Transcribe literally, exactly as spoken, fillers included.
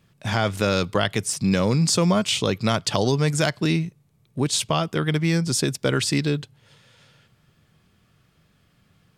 have the brackets known so much, like not tell them exactly which spot they're going to be in to say it's better seated.